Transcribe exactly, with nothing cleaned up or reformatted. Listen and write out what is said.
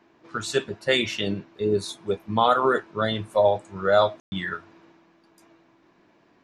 Precipitation is with moderate rainfall throughout the year.